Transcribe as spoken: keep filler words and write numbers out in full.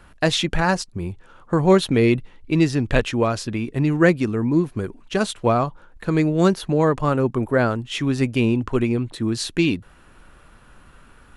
As she passed me, her horse made, in his impetuosity, an irregular movement, just while, coming once more upon open ground, she was again putting him to his speed.